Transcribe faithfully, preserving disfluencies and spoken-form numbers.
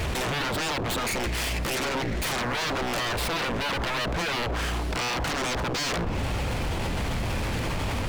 in the Venezuela position, and then kind of random uh, sort of vertical uphill uh, coming off the bottom.